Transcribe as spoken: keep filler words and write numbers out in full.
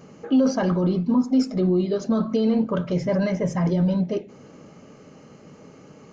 Los algoritmos distribuidos no tienen por que ser necesariamente